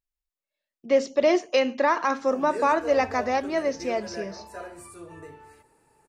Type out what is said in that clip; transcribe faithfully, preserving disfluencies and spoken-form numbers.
Després entrà a formar part de l'Acadèmia de Ciències.